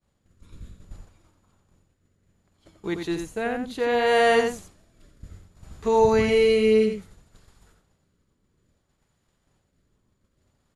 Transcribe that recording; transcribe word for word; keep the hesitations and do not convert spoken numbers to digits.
which is Sanchez, Pui,